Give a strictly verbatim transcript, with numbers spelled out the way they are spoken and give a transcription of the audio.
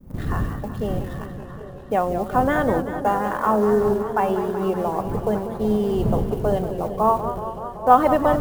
ค่ะ โอเคค่ะ เดี๋ยวคราวหน้าหนูจะเอาไปยืนรอพี่เปิ้ลที่โต๊ะพี่เปิ้ล แล้วก็รอให้พี่เปิ้ล